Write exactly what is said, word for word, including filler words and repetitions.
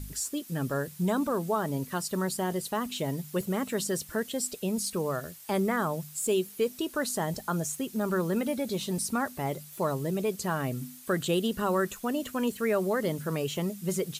Sleep Number, number one in customer satisfaction with mattresses purchased in-store. And now, save fifty percent on the Sleep Number Limited Edition Smart Bed for a limited time. For J D Power twenty twenty-three award information, visit